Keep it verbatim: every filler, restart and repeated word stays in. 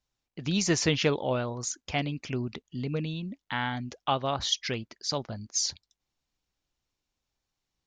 These essential oils can include limonene and other straight solvents.